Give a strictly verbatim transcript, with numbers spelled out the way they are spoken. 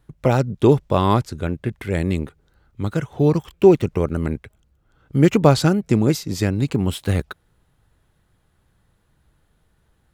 پرٛیتھ دۄہ پانژھ گنٹہٕ ٹریننگ مگر ہورکھ توتہِ ٹورنامنٹ۔ مےٚ چھ باسان تم ٲسۍ زیننٕکۍ مستحق۔